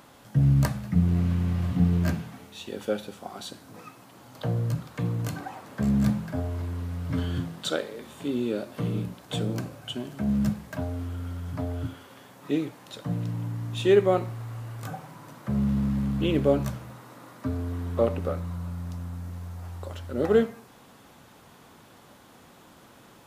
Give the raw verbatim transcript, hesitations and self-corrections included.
siger første frase. tre, fire, en, to, tre. en, to. sjette bånd, niende bånd, ottende bånd. Godt, er du med på det?